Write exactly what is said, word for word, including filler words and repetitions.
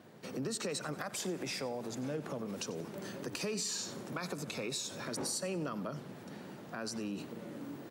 In this case, I'm absolutely sure there's no problem at all. The case, the back of the case has the same number as the